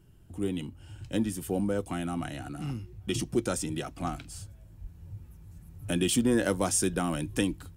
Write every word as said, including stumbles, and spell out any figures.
Ukrainian N D C former Quina Mayana. They should put us in their plans. And they shouldn't ever sit down and think